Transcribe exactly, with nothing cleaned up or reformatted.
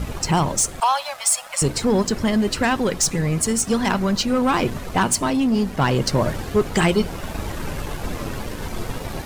hotels. All you're missing is a tool to plan the travel experiences you'll have once you arrive. That's why you need Viator. Book guided